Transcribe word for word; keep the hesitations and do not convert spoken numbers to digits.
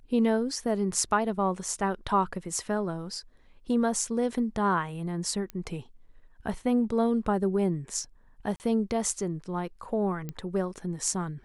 He knows that in spite of all the stout talk of his fellows, he must live and die in uncertainty, a thing blown by the winds, a thing destined like corn to wilt in the sun.